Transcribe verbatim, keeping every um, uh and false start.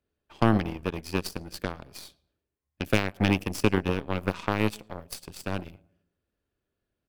harmony that exists in the skies. In fact, many considered it one of the highest arts to study.